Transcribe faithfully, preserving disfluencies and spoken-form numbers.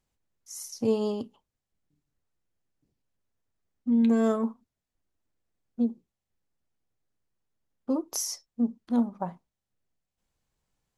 Sim, não. Putz, não vai.